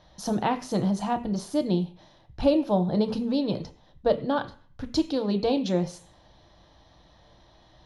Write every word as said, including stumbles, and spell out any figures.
Some accident has happened to Sydney, painful and inconvenient, but not particularly dangerous.